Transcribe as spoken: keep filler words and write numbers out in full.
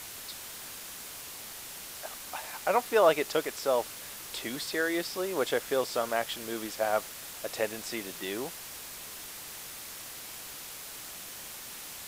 I don't feel like it took itself too seriously, which I feel some action movies have a tendency to do.